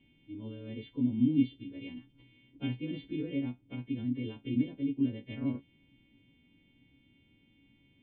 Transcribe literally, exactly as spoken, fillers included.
Mi modo de ver es como muy Spielbergiana. Para Steven Spielberg era prácticamente la primera película de terror